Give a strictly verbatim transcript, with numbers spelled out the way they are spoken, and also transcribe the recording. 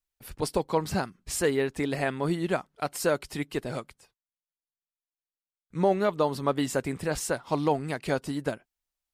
på Stockholmshem säger till Hem och Hyra att söktrycket är högt. Många av de som har visat intresse har långa kötider.